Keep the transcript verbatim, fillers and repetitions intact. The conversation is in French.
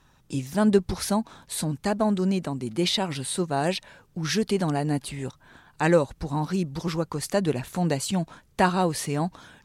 et vingt-deux pour cent sont abandonnés dans des décharges sauvages ou jetés dans la nature. Alors, pour Henri Bourgeois-Costa de la fondation Tara Océan,